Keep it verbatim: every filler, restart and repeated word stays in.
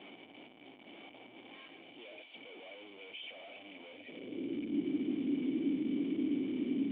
Yes, but why is there a straw anyway?